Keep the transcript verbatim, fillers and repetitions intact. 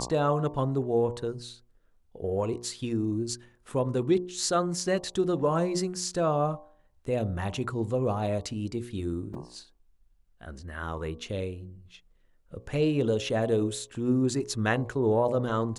down upon the waters, all its hues, from the rich sunset to the rising star, their magical variety diffuse. And now they change. A paler shadow strews its mantle o'er the mountain,